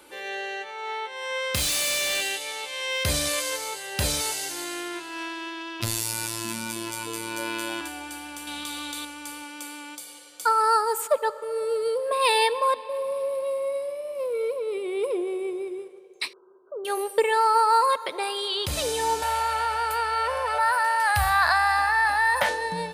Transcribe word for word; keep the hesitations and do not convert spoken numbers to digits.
Lúc mẹ mất nhung brót đây nhung